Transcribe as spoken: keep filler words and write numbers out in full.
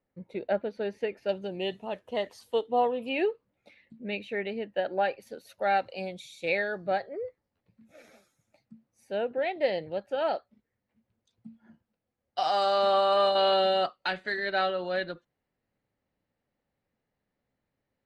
to episode six of the Mid Podcast Football Review. Make sure to hit that like, subscribe, and share button. So, Brandon, what's up? Uh, I figured out a way to